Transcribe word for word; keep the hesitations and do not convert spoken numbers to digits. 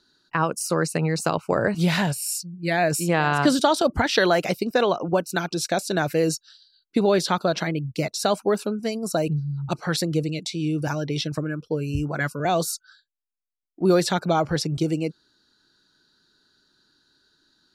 outsourcing your self-worth. Yes. Yes. Yeah. Because there's also pressure. Like, I think that a lot, what's not discussed enough is people always talk about trying to get self-worth from things like mm-hmm. a person giving it to you, validation from an employee, whatever else. We always talk about a person giving it